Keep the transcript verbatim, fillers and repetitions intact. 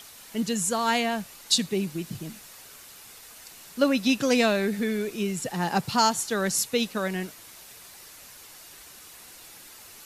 and desire to be with him. Louis Giglio, who is a pastor, a speaker, and an